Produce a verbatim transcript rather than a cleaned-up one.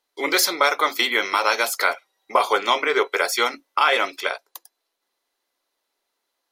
un desembarco anfibio en Madagascar, bajo el nombre de Operación Ironclad.